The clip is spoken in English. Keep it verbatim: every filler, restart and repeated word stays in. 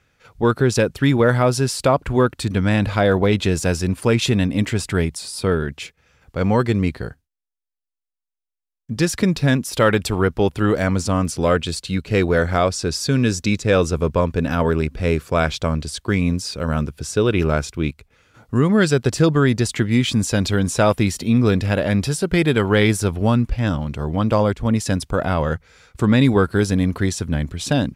Workers at three warehouses stopped work to demand higher wages as inflation and interest rates surge. By Morgan Meeker. Discontent started to ripple through Amazon's largest U K warehouse as soon as details of a bump in hourly pay flashed onto screens around the facility last week. Rumours at the Tilbury Distribution Centre in southeast England had anticipated a raise of one pound or one dollar and twenty cents per hour, for many workers an increase of nine percent.